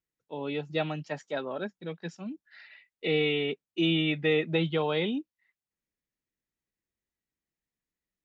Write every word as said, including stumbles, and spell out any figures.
o ellos llaman chasqueadores, creo que son, eh, y de de Joel.